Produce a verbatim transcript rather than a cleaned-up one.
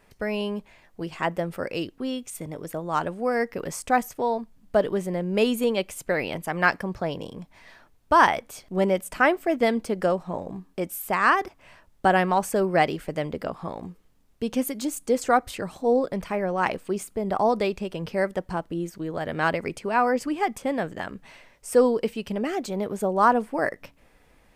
spring. We had them for eight weeks and it was a lot of work. It was stressful, but it was an amazing experience. I'm not complaining. But when it's time for them to go home, it's sad, but I'm also ready for them to go home because it just disrupts your whole entire life. We spend all day taking care of the puppies. We let them out every two hours. We had ten of them. So if you can imagine, it was a lot of work.